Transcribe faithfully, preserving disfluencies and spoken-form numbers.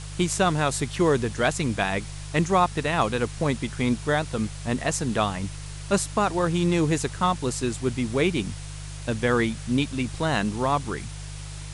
He somehow secured the dressing bag and dropped it out at a point between Grantham and Essendine, a spot where he knew his accomplices would be waiting. A very neatly planned robbery.